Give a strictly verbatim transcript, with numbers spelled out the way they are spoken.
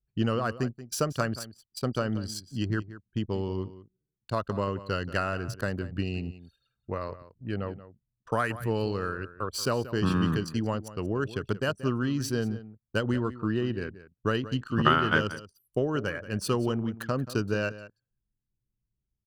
You know, I think sometimes sometimes you hear people talk about uh, God as kind of being, well, you know, prideful or, or selfish mm. because he wants the worship. But that's the reason that we were created, right? He created right. us for that. And so when we come to that